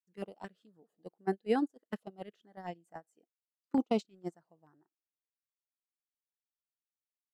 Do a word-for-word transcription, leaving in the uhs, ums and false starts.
zbiory archiwów dokumentujących efemeryczne realizacje, współcześnie niezachowane.